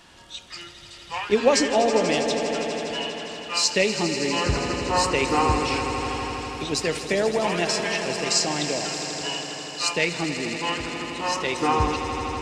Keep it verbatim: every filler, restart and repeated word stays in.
It wasn't all romantic. Stay hungry, stay foolish. It was their farewell message as they signed off. Stay hungry, stay foolish.